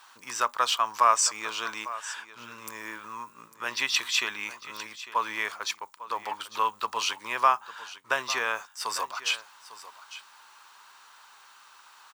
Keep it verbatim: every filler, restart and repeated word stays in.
I zapraszam Was, jeżeli będziecie chcieli podjechać do, do, do Bożygniewa, będzie co zobaczyć.